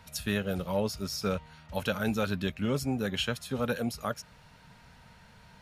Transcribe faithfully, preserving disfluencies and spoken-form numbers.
Sphären raus ist äh, auf der einen Seite Dirk Lürsen, der Geschäftsführer der Emsachs.